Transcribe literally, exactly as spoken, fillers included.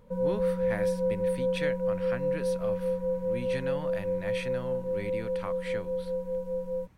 Wolf has been featured on hundreds of regional and national radio talk shows.